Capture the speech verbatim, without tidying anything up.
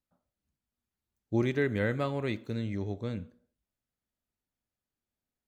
우리를 멸망으로 이끄는 유혹은